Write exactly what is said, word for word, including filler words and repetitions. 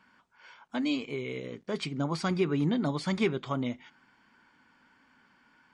아니 에 다직 나보 산제베 있는 나보 산제베 토네